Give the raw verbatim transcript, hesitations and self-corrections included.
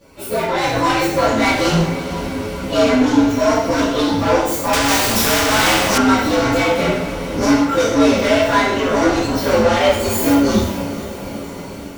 Quickly verify your own control wires to see.